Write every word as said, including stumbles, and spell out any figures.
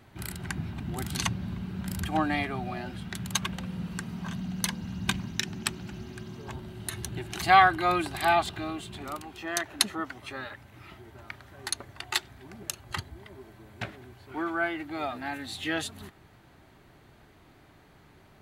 with tornado winds. If the tower goes, the house goes too. Double check and triple check. We're ready to go. And that is just